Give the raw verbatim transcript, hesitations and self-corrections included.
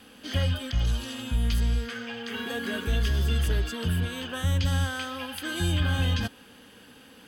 Take it easy. Let reggae music set you free right now, free right now.